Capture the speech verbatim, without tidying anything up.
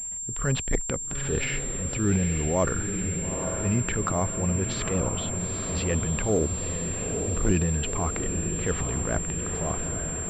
The prince picked up the fish and threw it into the water. Then he took off one of its scales, as he had been told, and put it in his pocket and carefully wrapped it in cloth.